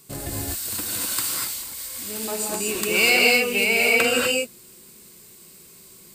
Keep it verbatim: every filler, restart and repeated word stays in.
You must be very, very